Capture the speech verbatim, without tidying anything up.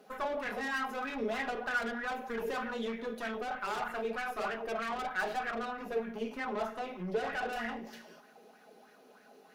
तो कैसे हैं आप सभी। मैं डॉक्टर आनंद व्यास फिर से अपने यूट्यूब चैनल पर आप सभी का स्वागत कर रहा हूं और आशा कर रहा हूं कि सभी ठीक है, मस्त है, एंजॉय कर रहे हैं।